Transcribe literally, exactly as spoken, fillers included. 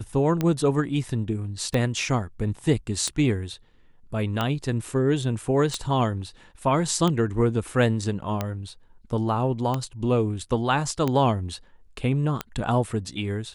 The thornwoods over Ethandune stand sharp and thick as spears. By night and furs and forest harms, far sundered were the friends in arms. The loud lost blows, the last alarms, came not to Alfred's ears.